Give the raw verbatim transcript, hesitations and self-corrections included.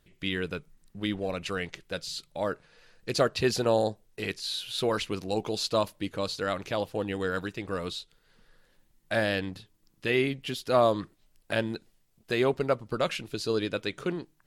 beer that we want to drink. That's art. It's artisanal. It's sourced with local stuff because they're out in California where everything grows. And they just, um, and they opened up a production facility that they couldn't